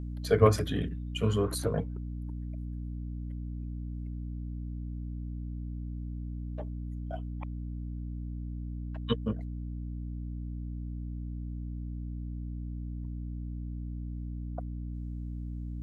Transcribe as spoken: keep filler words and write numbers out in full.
Você gosta de, de uns outros também? Uhum.